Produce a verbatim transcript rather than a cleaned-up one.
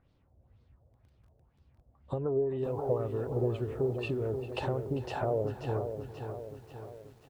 On the radio, however, it is referred to as County Tower.